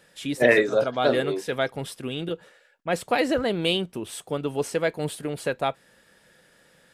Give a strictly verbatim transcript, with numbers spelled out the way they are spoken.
artista que é, você está trabalhando, que você vai construindo. Mas quais elementos, quando você vai construir um setup